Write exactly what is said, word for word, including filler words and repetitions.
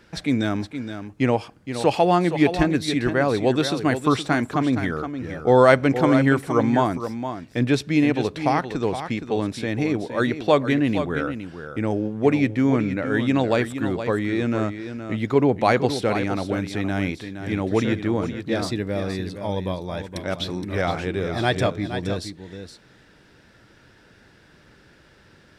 asking them, you know, so how long have you attended Cedar Valley? Well, this is my first time coming here, or I've been coming here for a month, and just being able to talk to those people and saying, hey, are you plugged in anywhere? You know, what are you doing? Are you in a life group? Are you in a, you go to a Bible study on a Wednesday night? You know, what are you doing? Yeah, Cedar Valley is all about life. Absolutely, yeah, it is. And I tell people this.